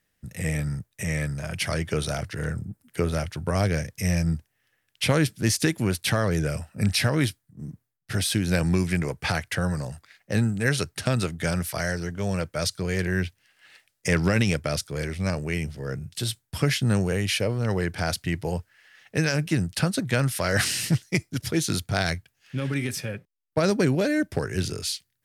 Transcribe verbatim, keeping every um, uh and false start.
and and uh, Charlie goes after goes after Braga, and Charlie's they stick with Charlie though, and Charlie's pursuit's now moved into a packed terminal, and there's a tons of gunfire. They're going up escalators and running up escalators, not waiting for it, just pushing their way, shoving their way past people, and again, tons of gunfire. The place is packed. Nobody gets hit. By the way, what airport is this?